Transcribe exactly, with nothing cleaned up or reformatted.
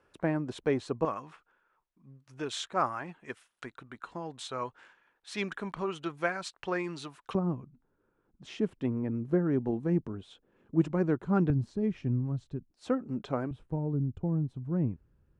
spanned the space above. The sky, if they could be called so, seemed composed of vast plains of cloud, shifting and variable vapors, which by their condensation must at certain times fall in torrents of rain.